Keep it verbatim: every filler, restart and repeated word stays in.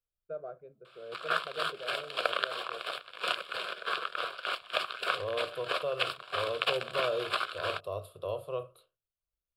تبعك انت شوية ثلاث حاجات بتعملهم اه توتر اه تقعد بقى ايه تقطع في ضوافرك